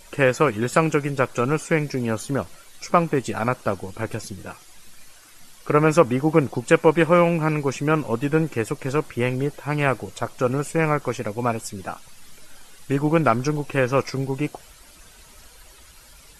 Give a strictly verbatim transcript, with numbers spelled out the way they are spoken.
해에서 일상적인 작전을 수행 중이었으며 추방되지 않았다고 밝혔습니다. 그러면서 미국은 국제법이 허용하는 곳이면 어디든 계속해서 비행 및 항해하고 작전을 수행할 것이라고 말했습니다. 미국은 남중국해에서 중국이